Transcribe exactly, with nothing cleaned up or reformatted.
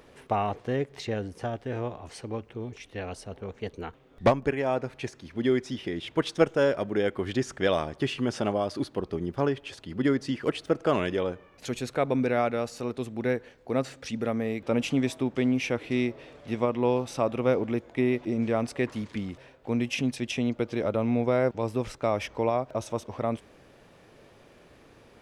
v pátek třicátého třetího a v sobotu dvacátého čtvrtého května. Bumperiáda v Českých Budějovicích je již po čtvrté a bude jako vždy skvělá. Těšíme se na vás u sportovní haly v Českých Budějovicích od čtvrtka na neděle. Středočeská Bumperiáda se letos bude konat v Příbrami. Taneční vystoupení, šachy, divadlo, sádrové odlitky i indiánské týpí. Kondiční cvičení Petry Adamové, Valsdorská škola a Svaz ochránců.